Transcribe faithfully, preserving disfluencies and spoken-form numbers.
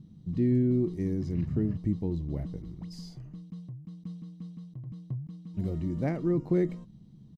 do is improve people's weapons. I'm gonna go do that real quick.